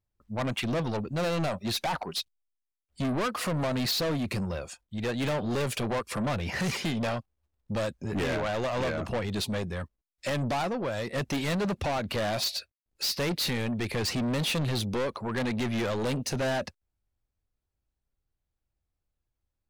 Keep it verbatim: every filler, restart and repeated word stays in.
why don't you live a little bit? No, no, no, no. It's backwards. You work for money so you can live. You don't, you don't live to work for money, you know? But yeah, anyway, I, lo- I love yeah. the point you just made there. And by the way, at the end of the podcast, stay tuned because he mentioned his book. We're going to give you a link to that.